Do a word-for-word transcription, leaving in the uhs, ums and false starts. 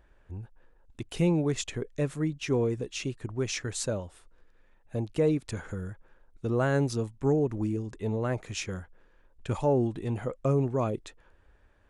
The King wished her every joy that she could wish herself, and gave to her the lands of Broadweald in Lancashire, to hold in her own right,